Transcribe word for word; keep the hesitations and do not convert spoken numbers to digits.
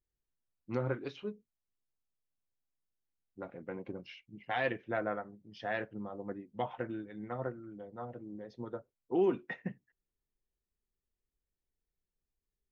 النهر الاسود. لا يبقى انا كده مش مش عارف، لا لا لا مش عارف المعلومه دي. بحر ال- النهر النهر اللي اسمه ده، قول.